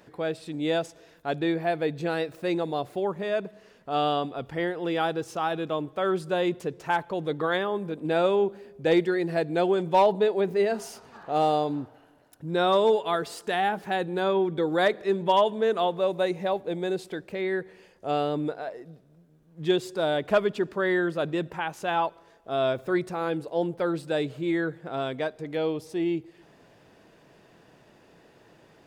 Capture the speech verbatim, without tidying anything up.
Question, yes, I do have a giant thing on my forehead. Um, apparently, I decided on Thursday to tackle the ground. No, Dadrian had no involvement with this. Um, no, our staff had no direct involvement, although they helped administer care. Um, just uh, covet your prayers. I did pass out uh, three times on Thursday here. Uh, got to go see